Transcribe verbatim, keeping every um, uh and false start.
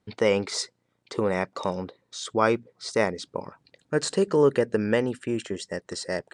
thanks to an app called Swipe Status Bar. Let's take a look at the many features that this app